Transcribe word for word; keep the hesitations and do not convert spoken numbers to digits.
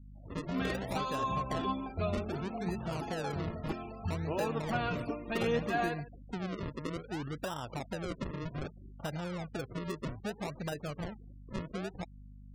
Oh, the past was paid that. หรือเปล่าครับแต่ถ้าลองเปิดชีวิตเพื่อความสบายใจของชีวิต